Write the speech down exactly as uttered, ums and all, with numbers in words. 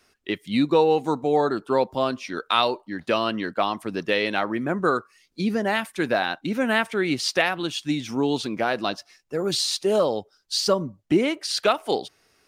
If you go overboard or throw a punch, you're out, you're done, you're gone for the day. And I remember even after that, even after he established these rules and guidelines, there was still some big scuffles